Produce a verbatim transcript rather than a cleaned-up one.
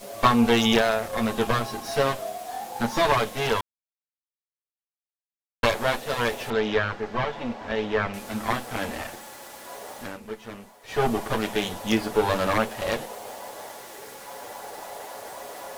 on the uh, on the device itself. That's not ideal. That Ratel actually uh, they're writing a um, an iPhone app, um, which I'm sure will probably be usable on an iPad.